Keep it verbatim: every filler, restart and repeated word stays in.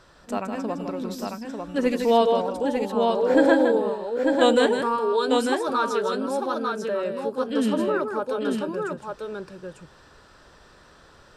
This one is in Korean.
자랑해서 만들어줬어. 자랑해서 만들어줬어. 근데 되게 좋아하더라고. 근데 되게 좋아하더라고. 너는? 나 원석은 아직 안 넣어봤는데 그것도 음. 선물로 받으면 선물로 받으면 되게 좋.